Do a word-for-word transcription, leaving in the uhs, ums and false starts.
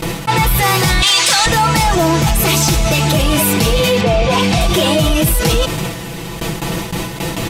Kiss me, baby, kiss me.